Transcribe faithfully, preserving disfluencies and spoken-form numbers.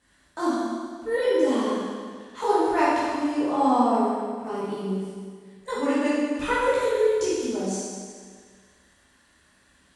"Oh, Rudolph, how unpractical you are!" cried Edith. "That would have been perfectly ridiculous."